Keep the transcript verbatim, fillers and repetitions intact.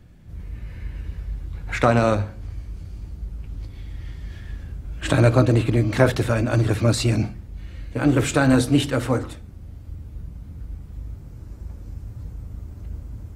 Steiner... Steiner konnte nicht genügend Kräfte für einen Angriff massieren. Der Angriff Steiner ist nicht erfolgt.